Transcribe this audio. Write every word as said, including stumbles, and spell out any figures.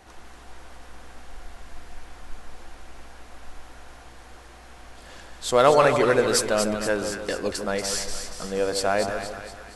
So I don't want to get rid of the stone because it looks nice on the other side.